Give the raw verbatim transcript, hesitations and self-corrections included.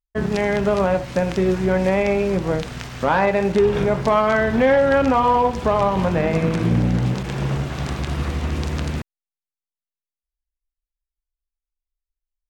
Near the left and to your neighbor, right and to your partner, an old promenade.